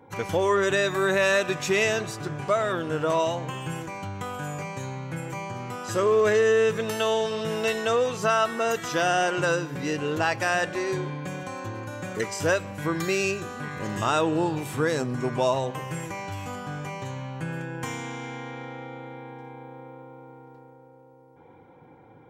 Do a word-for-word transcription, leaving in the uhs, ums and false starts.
before it ever had a chance to burn at all. So heaven only knows how much I love you like I do, except for me and my old friend the wall.